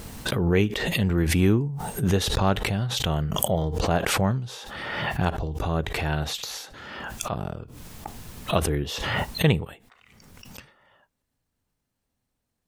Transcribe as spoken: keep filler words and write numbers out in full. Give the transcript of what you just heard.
rate and review this podcast on all platforms, Apple Podcasts, uh, others. Anyway,